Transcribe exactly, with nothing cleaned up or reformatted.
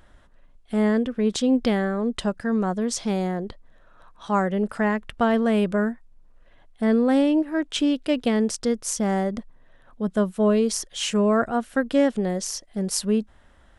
and reaching down took her mother's hand, hard and cracked by labor, and laying her cheek against it said, with a voice sure of forgiveness and sweet,